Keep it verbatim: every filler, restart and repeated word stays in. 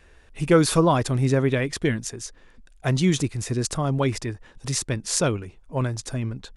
He goes for light on his everyday experiences, and usually considers time wasted that is spent solely on entertainment.